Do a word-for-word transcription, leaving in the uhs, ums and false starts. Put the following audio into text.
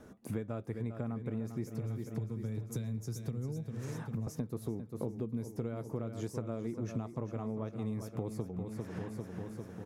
Veda a technika nám priniesli stroje v podobe cé en cé strojov. Vlastne to sú obdobné stroje, akurát, že sa dali už naprogramovať iným spôsobom.